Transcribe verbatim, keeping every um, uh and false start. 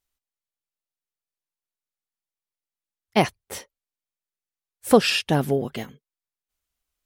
ett. Första vågen.